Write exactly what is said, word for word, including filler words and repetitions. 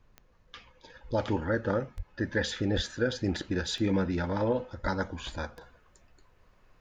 La torreta té tres finestres d'inspiració medieval a cada costat.